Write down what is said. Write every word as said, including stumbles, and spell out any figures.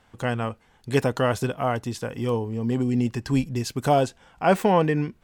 kind of get across to the artist that, yo, you know, maybe we need to tweak this. Because I found in